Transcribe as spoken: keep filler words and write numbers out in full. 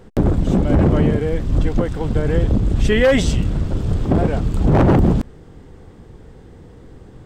szmery, bajery, ciepłe kołdery się jeździ.